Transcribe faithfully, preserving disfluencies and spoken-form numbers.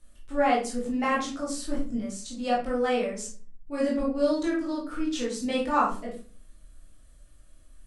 spreads with magical swiftness to the upper layers, where the bewildered little creatures make off at